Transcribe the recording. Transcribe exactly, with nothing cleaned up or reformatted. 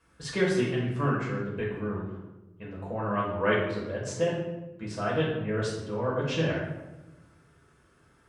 Scarcely any furniture in the big room. In the corner on the right was a bedstead. Beside it, nearest the door, a chair.